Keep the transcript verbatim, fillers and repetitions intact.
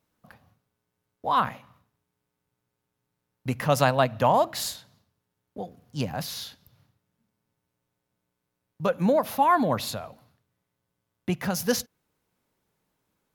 Why? Because I like dogs? Well, yes. But more, far more so, because this